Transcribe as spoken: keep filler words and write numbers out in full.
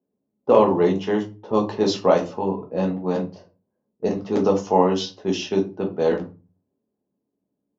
The ranger took his rifle and went into the forest to shoot the bear.